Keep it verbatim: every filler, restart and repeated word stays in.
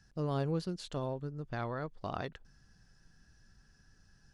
The line was installed and the power applied.